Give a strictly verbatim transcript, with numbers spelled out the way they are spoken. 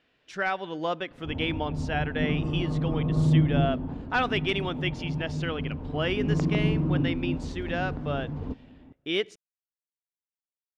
travel to Lubbock for the game on Saturday. He is going to suit up. I don't think anyone thinks he's necessarily going to play in this game when they mean suit up, but it's